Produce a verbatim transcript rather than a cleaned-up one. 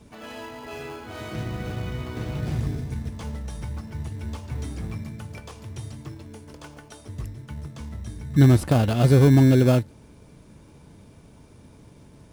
नमस्कार. आज हो मंगळवार